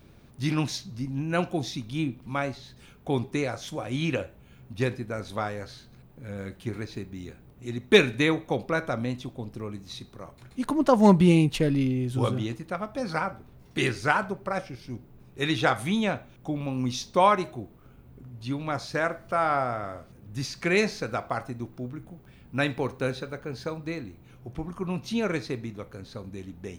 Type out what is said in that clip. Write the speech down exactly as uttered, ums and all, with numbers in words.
de não, de não conseguir mais conter a sua ira diante das vaias uh, que recebia. Ele perdeu completamente o controle de si próprio. E como estava o ambiente ali, Zusa? O ambiente estava pesado. Pesado para Chuchu. Ele já vinha com um histórico de uma certa descrença da parte do público na importância da canção dele. O público não tinha recebido a canção dele bem.